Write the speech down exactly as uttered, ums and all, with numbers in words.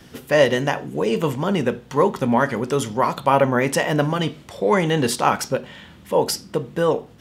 The Fed and that wave of money that broke the market with those rock bottom rates and the money pouring into stocks. But folks, the bill